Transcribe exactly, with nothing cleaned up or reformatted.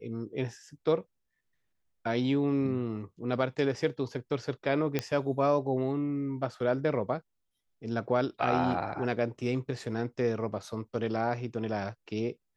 en, en ese sector hay un, una parte del desierto, un sector cercano que se ha ocupado como un basural de ropa, en la cual hay ah. una cantidad impresionante de ropa, son toneladas y toneladas que